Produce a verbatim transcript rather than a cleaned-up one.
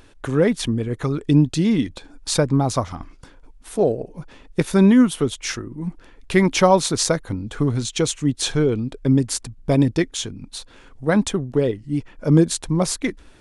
"Great miracle indeed," said Mazarin. "For, if the news was true, King Charles the Second, who has just returned amidst benedictions, went away amidst muskets."